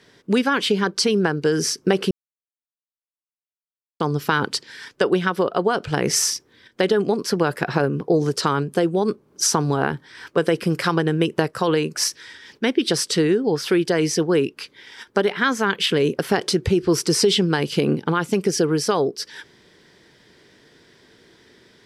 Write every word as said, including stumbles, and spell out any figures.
We've actually had team members making on the fact that we have a, a workplace. They don't want to work at home all the time. They want somewhere where they can come in and meet their colleagues, maybe just two or three days a week. But it has actually affected people's decision making. And I think as a result,